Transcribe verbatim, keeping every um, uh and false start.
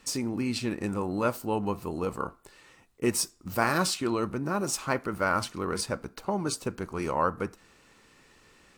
lesion in the left lobe of the liver. It's vascular, but not as hypervascular as hepatomas typically are, but